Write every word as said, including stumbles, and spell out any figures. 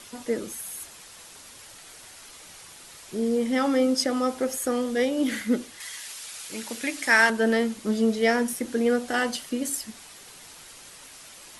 Deus. E realmente é uma profissão bem, bem complicada, né? Hoje em dia a disciplina tá difícil.